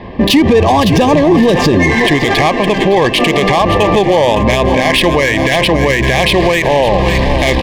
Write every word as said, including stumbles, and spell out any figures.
Cupid on Donald Blitzen. To the top of the porch, to the tops of the wall. Now dash away, dash away, dash away all. As